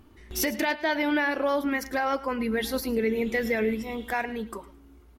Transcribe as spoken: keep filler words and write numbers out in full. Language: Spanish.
Se trata de un arroz mezclado con diversos ingredientes de origen cárnico.